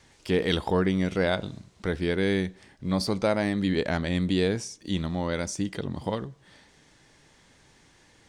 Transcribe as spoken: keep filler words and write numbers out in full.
que el hoarding es real. Prefiere no soltar a M V S y no mover a Zeke a lo mejor.